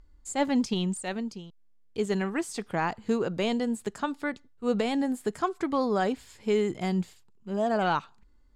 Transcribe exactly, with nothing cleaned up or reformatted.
seventeen seventeen is an aristocrat who abandons the comfort, who abandons the comfortable life his and blah, blah, blah.